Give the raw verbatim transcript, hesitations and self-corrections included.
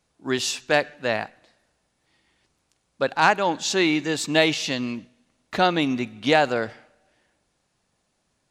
respect that. But I don't see this nation coming together